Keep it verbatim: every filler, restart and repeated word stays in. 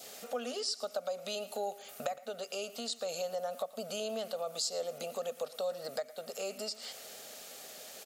Police, kota by binko back to the eighties, pa hena ng kapidimi, ang tamabisele binko reportori de back to the eighties,